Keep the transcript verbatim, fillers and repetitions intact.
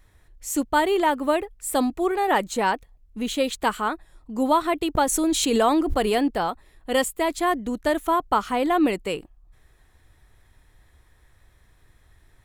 सुपारी लागवड संपूर्ण राज्यात, विशेषतः गुवाहाटीपासून शिलाँगपर्यंत रस्त्याच्या दुतर्फा पाहायला मिळते.